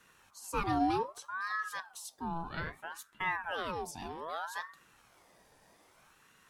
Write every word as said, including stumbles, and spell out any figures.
Settlement Music School offers programs in music,